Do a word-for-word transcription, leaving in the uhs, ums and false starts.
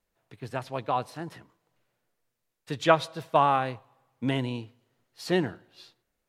because that's why God sent him, to justify many sinners.